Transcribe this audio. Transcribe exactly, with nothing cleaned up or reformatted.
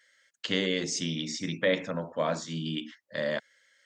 che si, si ripetono quasi